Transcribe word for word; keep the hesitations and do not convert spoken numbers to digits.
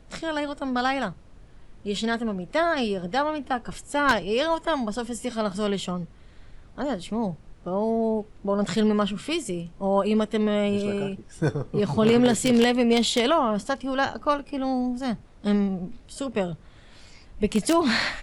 התחילה להעיר אותם בלילה. היא ישנה במיטה, היא ירדה במיטה, קפצה, היא העירה אותם, בסוף הצליחה לחזור לישון. אז תשמעו, בואו, בואו נתחיל ממשהו פיזי, או אם אתם יכולים לשים לב אם יש, לא, עשיתי אולי, הכל כאילו זה, הם סופר. בקיצור,